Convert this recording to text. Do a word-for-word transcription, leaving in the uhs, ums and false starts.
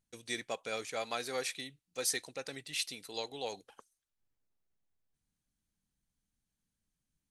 o Dinheiro de Papel já, mas eu acho que vai ser completamente extinto logo logo.